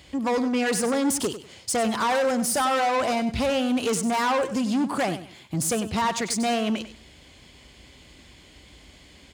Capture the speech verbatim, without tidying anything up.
Volodymyr Zelensky, saying Ireland's sorrow and pain is now the Ukraine, and Saint Patrick's name